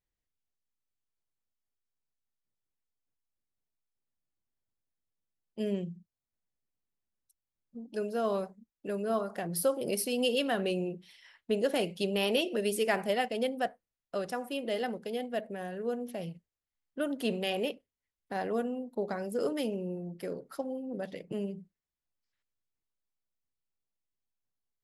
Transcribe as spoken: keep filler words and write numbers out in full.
Ừ. Đúng rồi, đúng rồi, cảm xúc, những cái suy nghĩ mà mình mình cứ phải kìm nén ý, bởi vì chị cảm thấy là cái nhân vật ở trong phim đấy là một cái nhân vật mà luôn phải luôn kìm nén ý, và luôn cố gắng giữ mình kiểu không bật ấy. Ừ.